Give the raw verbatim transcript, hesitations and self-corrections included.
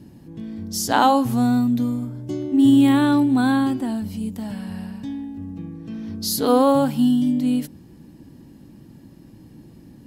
salvando minha alma da vida, sorrindo e